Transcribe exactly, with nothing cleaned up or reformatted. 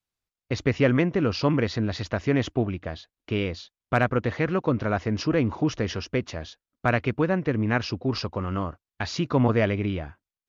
especialmente los hombres en las estaciones públicas, que es, para protegerlo contra la censura injusta y sospechas, para que puedan terminar su curso con honor, así como de alegría.